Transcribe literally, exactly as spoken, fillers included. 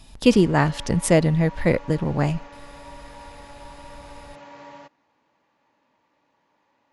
Kitty laughed and said in her pert little way,